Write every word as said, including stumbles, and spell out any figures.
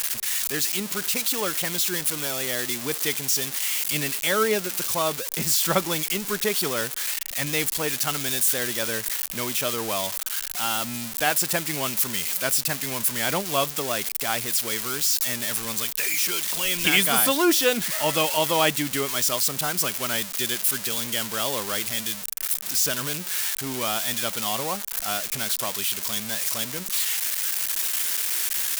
There's in particular chemistry and familiarity with Dickinson in an area that the club is struggling in particular, and they've played a ton of minutes there together, know each other well. Um, that's a tempting one for me. That's a tempting one for me. I don't love the, like, guy hits waivers, and everyone's like, they should claim that He's guy. He's the solution. Although, although I do do it myself sometimes, like when I did it for Dylan Gambrell, a right-handed centerman who uh, ended up in Ottawa. Uh, Canucks probably should have claimed that, claimed him.